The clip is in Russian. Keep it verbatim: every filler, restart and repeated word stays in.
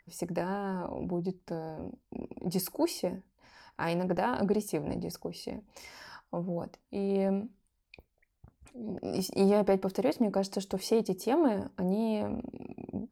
Всегда будет дискуссия, а иногда агрессивная дискуссия. Вот. И, и я опять повторюсь, мне кажется, что все эти темы, они